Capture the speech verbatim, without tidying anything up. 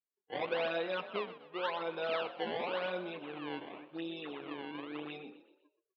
ولا يحض على طعام المسكين